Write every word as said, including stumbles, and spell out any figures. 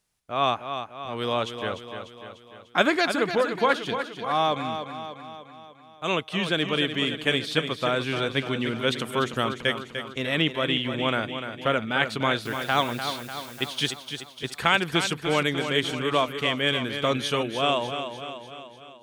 Ah, oh, oh, we lost Joe. I think that's I an think important that's question. question. Um, I don't accuse I don't anybody of being Kenny sympathizers. I think when you invest a first-round pick in anybody, you want to try to maximize their talents. It's just, it's kind of disappointing that Mason Rudolph came in and has done so well.